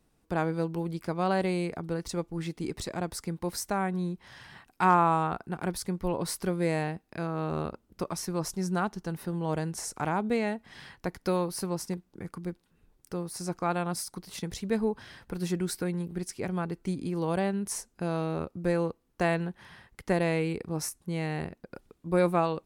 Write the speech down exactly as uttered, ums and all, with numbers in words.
právě velbloudí kavalerii a byly třeba použitý i při arabském povstání. A na arabském poloostrově, to asi vlastně znáte, ten film Lawrence z Arábie, tak to se vlastně jakoby to se zakládá na skutečném příběhu, protože důstojník britské armády T E Lawrence byl ten, který vlastně bojoval